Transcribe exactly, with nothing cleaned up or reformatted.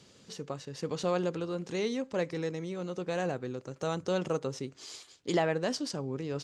se pase. Se pasaban la pelota entre ellos para que el enemigo no tocara la pelota. Estaban todo el rato así. Y la verdad eso es aburrido.